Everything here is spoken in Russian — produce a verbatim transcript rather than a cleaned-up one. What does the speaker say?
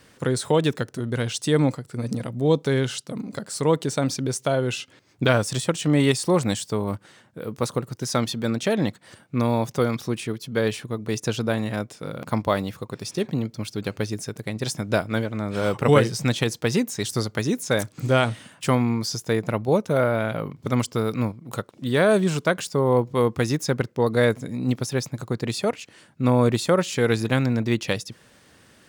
происходит, как ты выбираешь тему, как ты над ней работаешь, там, как сроки сам себе ставишь. Да, с ресерчами есть сложность, что поскольку ты сам себе начальник, но в твоем случае у тебя еще как бы есть ожидания от компании в какой-то степени, потому что у тебя позиция такая интересная. Да, наверное, надо пози- начать с позиции. Что за позиция? Да. В чем состоит работа? Потому что, ну, как я вижу так, что позиция предполагает непосредственно какой-то ресерч, но ресерч разделенный на две части.